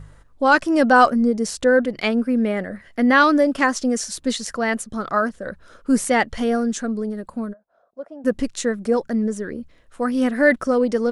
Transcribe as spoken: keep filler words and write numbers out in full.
walking about in a disturbed and angry manner, and now and then casting a suspicious glance upon Arthur, who sat pale and trembling in a corner, looking the picture of guilt and misery, for he had heard Chloe deliver